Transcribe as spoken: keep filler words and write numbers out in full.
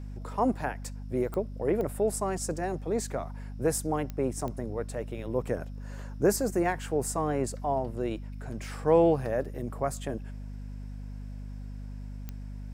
compact vehicle, or even a full-size sedan police car, this might be something we're taking a look at. This is the actual size of the control head in question.